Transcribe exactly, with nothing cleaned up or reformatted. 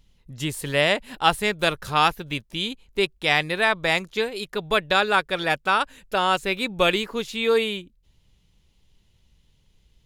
जिसलै असें दरखास्त दित्ती ते केनरा बैंक च इक बड्डा लाकर लैता तां असें गी बड़ी खुशी होई।